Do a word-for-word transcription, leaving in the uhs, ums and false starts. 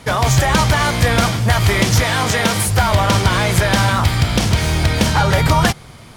どうしてだって Nothing changes 伝わらないぜあれこれ